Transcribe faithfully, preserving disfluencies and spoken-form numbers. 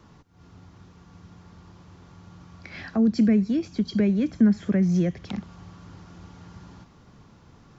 А у тебя есть, у тебя есть в носу розетки?